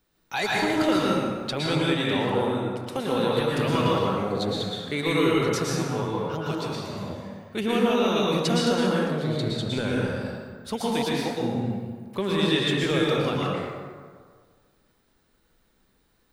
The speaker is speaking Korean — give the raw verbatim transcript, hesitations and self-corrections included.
아이코닉한 장면들이 나오는 톤이 그냥 드라마가 아닌 거죠. 이거를 같이 한 거죠. 그 히말라야가 괜찮잖아요. 네. 성과도 있었고. 그러면서 이제 준비가 됐던 거 아니야?